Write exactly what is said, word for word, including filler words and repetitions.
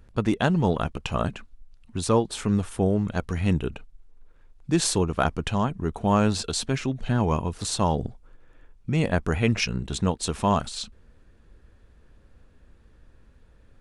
but the animal appetite results from the form apprehended. This sort of appetite requires a special power of the soul. Mere apprehension does not suffice.